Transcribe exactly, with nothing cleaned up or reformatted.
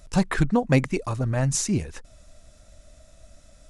but I could not make the other man see it.